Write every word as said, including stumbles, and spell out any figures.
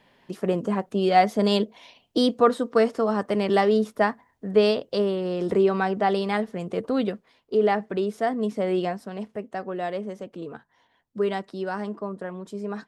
diferentes actividades en él y por supuesto vas a tener la vista del río Magdalena al frente tuyo y las brisas ni se digan, son espectaculares ese clima. Bueno, aquí vas a encontrar muchísimas